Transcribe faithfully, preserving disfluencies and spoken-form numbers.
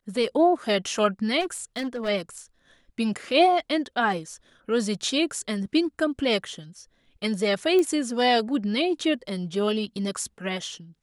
They all had short necks and legs, pink hair and eyes, rosy cheeks and pink complexions, and their faces were good-natured and jolly in expression.